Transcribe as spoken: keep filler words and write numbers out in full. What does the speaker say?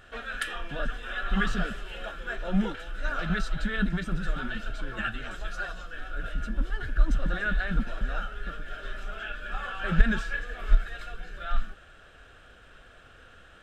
Wat? We missen het. Oh, moe. Ik, wist, ik zweer het, ik wist dat we zouden missen. Ik zweer het. Ja, die was het. Ze hebben een weinig kans gehad, alleen aan het einde van. Ja? Hey Dennis.